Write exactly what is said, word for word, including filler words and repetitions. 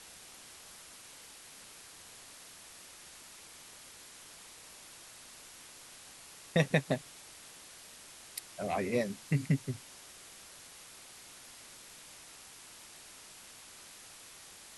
Va bien.